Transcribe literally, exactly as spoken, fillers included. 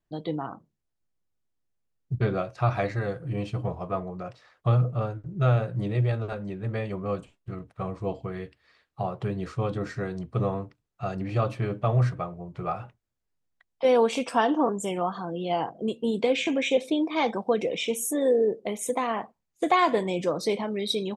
的，对吗？对的，它还是允许混合办公的。呃呃，那你那边呢？你那边有没有就是比方说回，哦，对，你说就是你不能啊、你必须要去办公室办公，对吧？对，我是传统金融行业，你你的是不是 FinTech 或者是四呃四大四大的那种？所以他们允许你